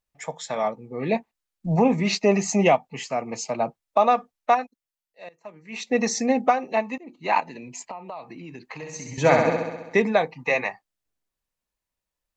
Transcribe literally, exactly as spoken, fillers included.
çok severdim böyle. Bunun vişnelisini yapmışlar mesela. Bana ben e, tabii vişnelisini ben yani dedim ki ya dedim standardı iyidir, klasik güzeldir. Dediler ki dene.